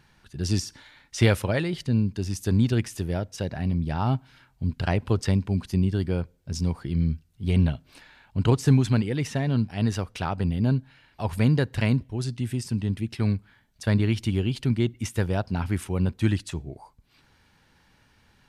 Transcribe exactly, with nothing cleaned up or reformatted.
Das ist sehr erfreulich, denn das ist der niedrigste Wert seit einem Jahr, um drei Prozentpunkte niedriger als noch im Jänner. Und trotzdem muss man ehrlich sein und eines auch klar benennen, auch wenn der Trend positiv ist und die Entwicklung zwar in die richtige Richtung geht, ist der Wert nach wie vor natürlich zu hoch.